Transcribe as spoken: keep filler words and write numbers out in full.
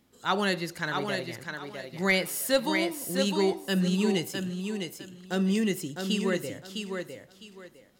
I want to just kind of read that again. Kind of read that again. Grant civil, Grant civil legal, legal immunity. Immunity. Immunity. Immunity. Keyword there. Keyword there. Keyword there.